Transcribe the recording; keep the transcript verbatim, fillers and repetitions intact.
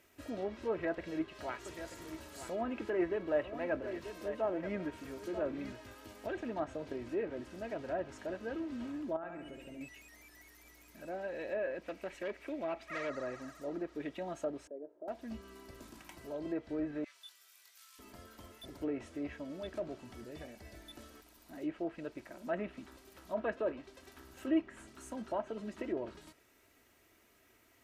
Um novo projeto aqui no Elite Classics. Sonic três D Blast pro Mega Drive. Coisa linda esse jogo, coisa linda. Olha essa animação três D, velho, isso no Mega Drive, os caras fizeram um milagre praticamente. Era, é, é, tá, tá certo que foi o ápice do Mega Drive, né? Logo depois já tinha lançado o Sega Saturn, logo depois veio o PlayStation um e acabou com tudo, aí já era. Aí foi o fim da picada, mas enfim, vamos pra historinha. Slicks são pássaros misteriosos.